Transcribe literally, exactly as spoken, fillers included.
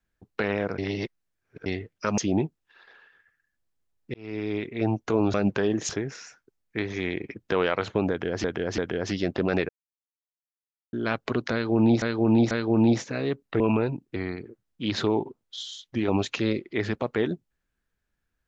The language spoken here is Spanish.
súper eh, eh, amo cine. Eh, entonces, ante el CES, eh, te voy a responder de la, de la, de la siguiente manera. La protagonista, protagonista, protagonista de Pretty Woman eh, hizo, s- digamos que ese papel